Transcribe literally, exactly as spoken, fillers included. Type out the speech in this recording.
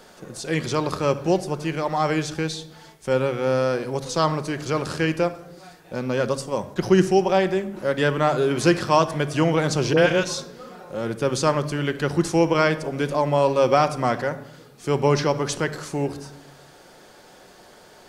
Het is één gezellig pot wat hier allemaal aanwezig is. Verder uh, wordt er samen natuurlijk gezellig gegeten. En uh, ja, dat vooral. Een goede voorbereiding. Uh, die hebben we uh, zeker gehad met jongeren en stagiaires. Uh, dit hebben we samen natuurlijk uh, goed voorbereid om dit allemaal uh, waar te maken. Veel boodschappen, gesprekken gevoerd.